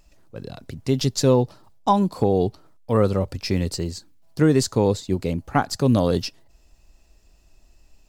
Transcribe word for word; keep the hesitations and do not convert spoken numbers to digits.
whether that be digital, on-call, or other opportunities. Through this course, you'll gain practical knowledge